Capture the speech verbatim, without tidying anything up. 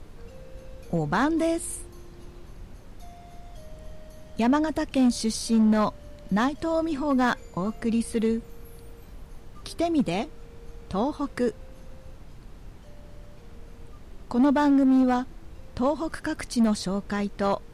おばんです。山形県出身の内藤美穂がお送りする来てみで東北。この番組は東北各地の紹介と